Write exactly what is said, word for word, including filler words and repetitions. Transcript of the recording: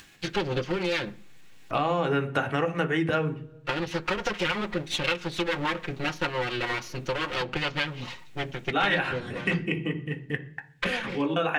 شركة فودافون يعني. اه ده انت احنا رحنا بعيد قوي. انا فكرتك يا عم كنت شغال في سوبر ماركت مثلا ولا مع السنترال او كده، فاهم؟ انت لا يا بتتكلم في عم والله